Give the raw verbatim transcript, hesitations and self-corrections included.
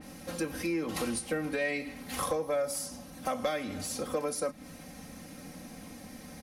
of Chiyuv, but it's termed a Chovas Habayis, a Chovas Habayis.